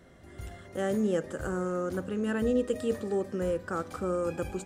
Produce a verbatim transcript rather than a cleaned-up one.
Нет, например, они не такие плотные, как, допустим,